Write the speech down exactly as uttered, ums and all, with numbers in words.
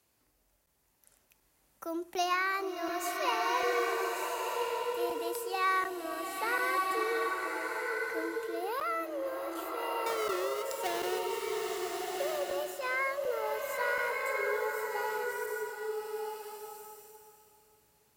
Cumpleaños feliz, te deseamos a ti. Cumpleaños feliz, te deseamos a ti.